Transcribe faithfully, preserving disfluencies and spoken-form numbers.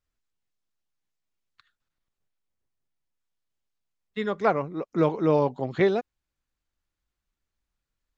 Y no, claro, lo, lo, lo congela.